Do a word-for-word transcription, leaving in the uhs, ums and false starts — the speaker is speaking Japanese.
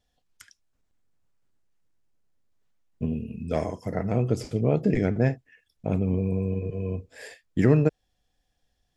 うん、だからなんかそのあたりがね、あのーいろんな